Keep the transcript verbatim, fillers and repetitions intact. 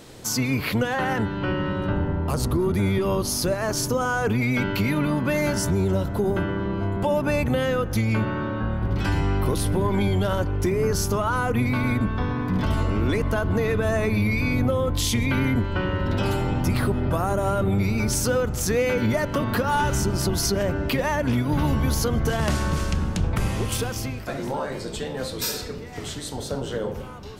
Sihne, a zgodijo se stvari, ki v ljubezni lahko pobegnejo ti. Ko spomina te stvari, leta, dneve in noči, tiho para mi srce, je to kazen za vse, ker ljubil sem te. Včasih... Mojih začenja so vse, prišli smo sem že